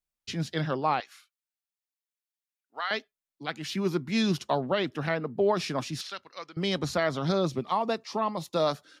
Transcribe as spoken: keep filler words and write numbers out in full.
in her life, right? Like if she was abused or raped or had an abortion or she slept with other men besides her husband, all that trauma stuff